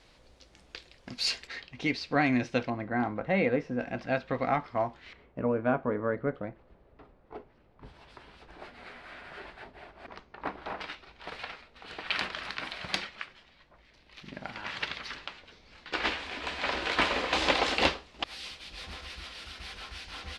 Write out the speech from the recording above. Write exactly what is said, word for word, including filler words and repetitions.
Oops. I keep spraying this stuff on the ground, but hey, at least it's isopropyl alcohol. It'll evaporate very quickly.